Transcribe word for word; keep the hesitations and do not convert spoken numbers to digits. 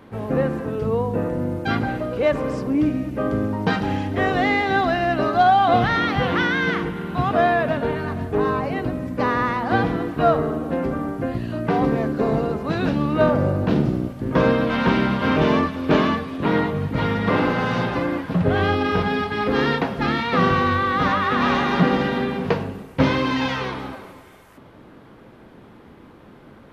Kiss me low, kiss me sweet, and then we'll go high, high, on earth and high in the sky up above. Oh, because we're in love.